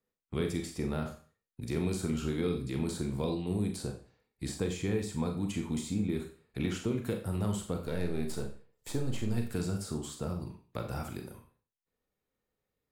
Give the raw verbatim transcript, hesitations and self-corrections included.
В этих стенах, где мысль живет, где мысль волнуется, истощаясь в могучих усилиях, лишь только она успокаивается, все начинает казаться усталым, подавленным.